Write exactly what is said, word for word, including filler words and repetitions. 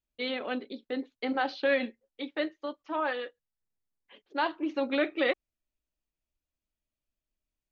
Nee, und ich find's immer schön. Ich find's so toll. Es macht mich so glücklich.